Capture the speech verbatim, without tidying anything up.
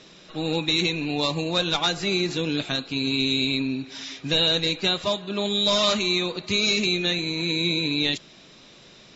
بهم وهو العزيز الحكيم ذلك فضل الله يؤتيه من يشاء